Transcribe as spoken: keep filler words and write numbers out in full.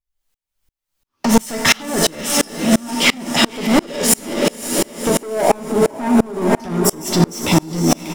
As a psychologist, I can't help but notice that there are profound responses to this pandemic.